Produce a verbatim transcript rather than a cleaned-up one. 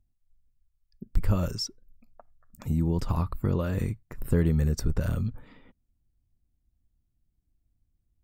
because you will talk for like thirty minutes with them